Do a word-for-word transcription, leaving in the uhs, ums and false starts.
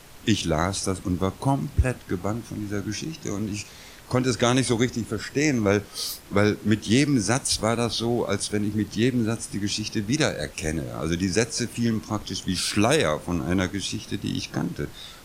ich las das und war komplett gebannt von dieser Geschichte und ich konnte es gar nicht so richtig verstehen, weil, weil mit jedem Satz war das so, als wenn ich mit jedem Satz die Geschichte wiedererkenne. Also die Sätze fielen praktisch wie Schleier von einer Geschichte, die ich kannte.